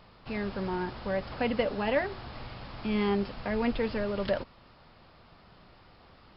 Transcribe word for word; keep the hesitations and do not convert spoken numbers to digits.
here in Vermont, where it's quite a bit wetter and our winters are a little bit